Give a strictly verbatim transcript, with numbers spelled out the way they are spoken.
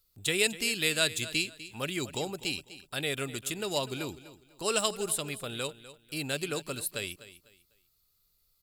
జయంతి లేదా జితి మరియు గోమతి అనే రెండు చిన్న వాగులు కొల్హాపూర్ సమీపంలో ఈ నదిలో కలుస్తాయి.